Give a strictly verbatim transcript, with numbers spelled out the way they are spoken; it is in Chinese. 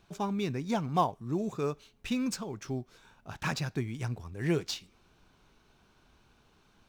方面的样貌如何拼凑出、呃、大家对于央广的热情。